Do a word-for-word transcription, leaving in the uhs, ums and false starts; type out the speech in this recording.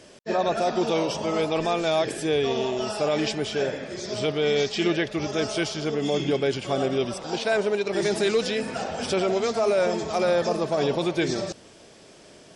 Na ataku to już były normalne akcje i staraliśmy się, żeby ci ludzie, którzy tutaj przyszli, żeby mogli obejrzeć fajne widowisko. Myślałem, że będzie trochę więcej ludzi, szczerze mówiąc, ale, ale bardzo fajnie, pozytywnie.